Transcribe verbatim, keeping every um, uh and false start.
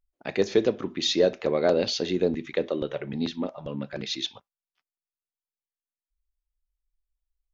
Aquest fet ha propiciat que a vegades s'hagi identificat el determinisme amb el mecanicisme.